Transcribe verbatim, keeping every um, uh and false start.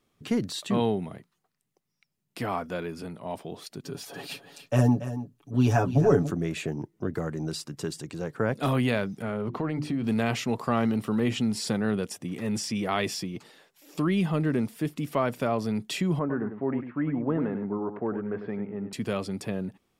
kids, too. Oh, my God, that is an awful statistic. And and we have we more have... information regarding this statistic. Is that correct? Oh, yeah. Uh, according to the National Crime Information Center, that's the N C I C, three hundred fifty-five thousand two hundred forty-three women were reported missing in two thousand ten.